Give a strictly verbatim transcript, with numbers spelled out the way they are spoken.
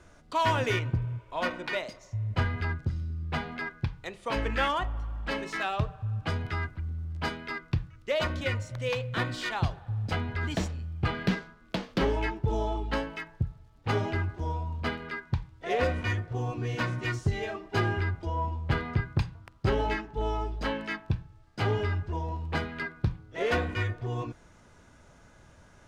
calling all the best. And from the north to the south, they can stay and shout. Listen. Boom, boom, boom, boom. Every boom is the same. Boom, boom. Boom, boom, boom, boom. Every boom.